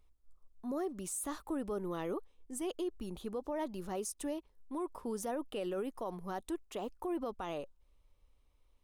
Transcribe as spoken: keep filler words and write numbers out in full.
মই বিশ্বাস কৰিব নোৱাৰো যে এই পিন্ধিব পৰা ডিভাইচটোৱে মোৰ খোজ আৰু কেলৰি কম হোৱাটো ট্ৰেক কৰিব পাৰে।